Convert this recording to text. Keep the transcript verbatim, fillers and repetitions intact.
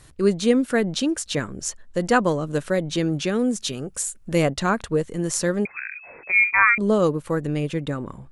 It was Jim Fred Jinx Jones, the double of the Fred Jim Jones Jinx they had talked with in the servant low before the major domo.